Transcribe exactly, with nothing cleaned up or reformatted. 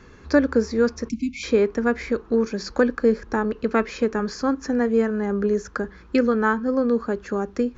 Столько звезд, это вообще, это вообще ужас, сколько их там, и вообще там солнце, наверное, близко, и луна, на луну хочу, а ты?